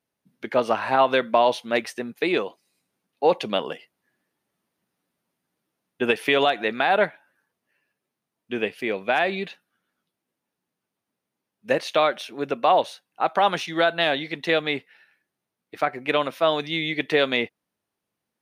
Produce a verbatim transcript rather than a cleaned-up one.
because of how their boss makes them feel. Ultimately, do they feel like they matter? Do they feel valued? That starts with the boss. I promise you right now, you can tell me, if I could get on the phone with you, you could tell me